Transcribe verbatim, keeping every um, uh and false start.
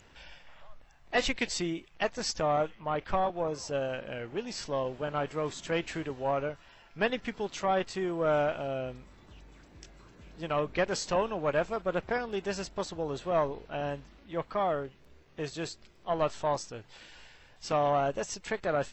As you could see, at the start, my car was uh, uh, really slow when I drove straight through the water. Many people try to, uh, um, you know, get a stone or whatever, but apparently this is possible as well, and your car is just a lot faster. So uh, that's the trick that I